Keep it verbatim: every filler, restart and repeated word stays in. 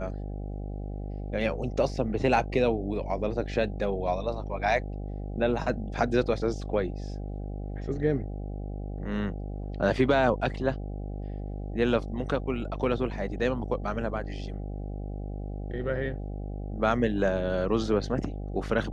آه. يعني وأنت أصلًا بتلعب كده وعضلاتك شادة وعضلاتك وجعاك، ده لحد في حد ذاته إحساس كويس. إحساس جامد. إمم. أنا في بقى أكلة دي اللي ممكن آكل آكلها طول حياتي، دايمًا باك باعملها بعد الgym. إيه بقى هي؟ باعمل رز بسمتي وفراخ